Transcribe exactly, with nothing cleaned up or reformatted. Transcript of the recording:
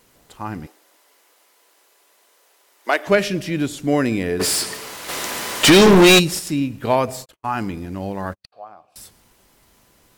timing. My question to you this morning is, do we see God's timing in all our trials?